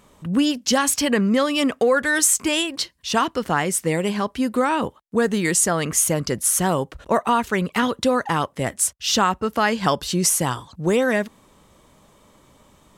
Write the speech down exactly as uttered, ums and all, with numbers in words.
We just hit a million orders stage. Shopify's there to help you grow. Whether you're selling scented soap or offering outdoor outfits, Shopify helps you sell wherever.